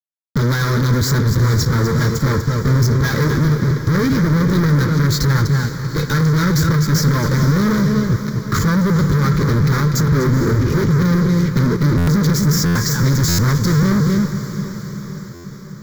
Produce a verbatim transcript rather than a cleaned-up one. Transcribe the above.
allow another seven points by with that throw. It was about it, Brady, the one thing in that first half, it allowed focus at all. It really crumbled the pocket and got to Brady and hit him, and it wasn't just the sacks, they disrupted him.